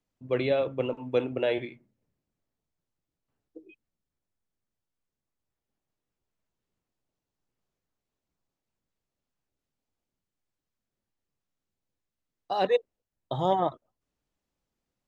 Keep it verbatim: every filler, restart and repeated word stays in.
बढ़िया बन, बन, बनाई हुई। अरे हाँ,